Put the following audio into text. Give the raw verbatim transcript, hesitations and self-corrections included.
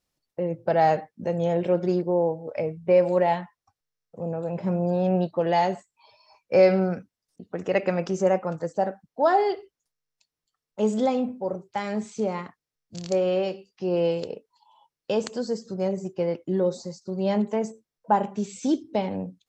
eh, para Daniel, Rodrigo, eh, Débora, bueno, Benjamín, Nicolás, eh, cualquiera que me quisiera contestar, ¿cuál es la importancia de que estos estudiantes y que los estudiantes participen